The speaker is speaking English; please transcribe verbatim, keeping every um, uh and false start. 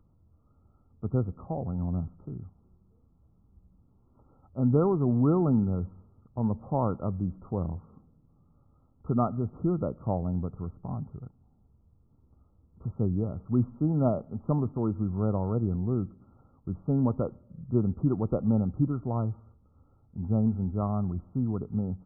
But there's a calling on us too. And there was a willingness on the part of these twelve to not just hear that calling, but to respond to it. To say yes. We've seen that in some of the stories we've read already in Luke. We've seen what that did in Peter, what that meant in Peter's life, in James and John. We see what it means.